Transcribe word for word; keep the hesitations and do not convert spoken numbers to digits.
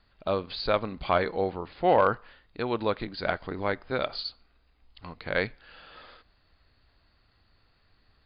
of seven pi over four, it would look exactly like this. Okay.